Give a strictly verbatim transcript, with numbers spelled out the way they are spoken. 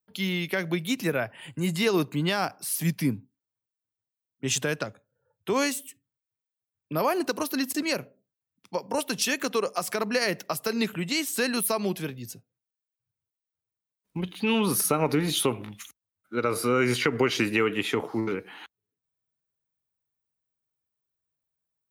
как бы Гитлера не делают меня святым. Я считаю так. То есть Навальный это просто лицемер. Просто человек, который оскорбляет остальных людей с целью самоутвердиться. Ну, самоутвердиться, чтобы раз, еще больше сделать еще хуже.